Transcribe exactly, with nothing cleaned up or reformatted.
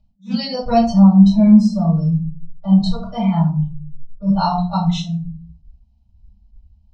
Julie Le Breton turned slowly and took the hand without unction.